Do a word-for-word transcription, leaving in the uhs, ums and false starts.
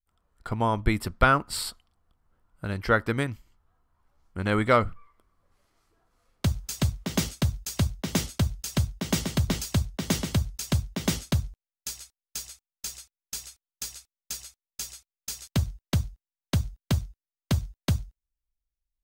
Command B to bounce, and then drag them in. And there we go.